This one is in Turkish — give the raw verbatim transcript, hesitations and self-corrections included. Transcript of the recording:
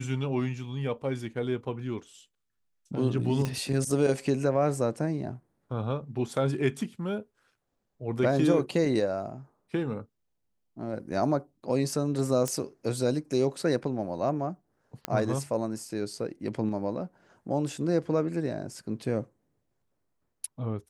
yüzünü, oyunculuğunu yapay zeka ile yapabiliyoruz. Bu Sence bunu şey, Hızlı ve Öfkeli de var zaten ya. aha, bu sence etik mi? Bence Oradaki okey ya. şey mi? Evet ya, ama o insanın rızası özellikle yoksa yapılmamalı, ama ailesi Aha. falan istiyorsa yapılmamalı. Ama onun dışında yapılabilir yani, sıkıntı yok. Evet.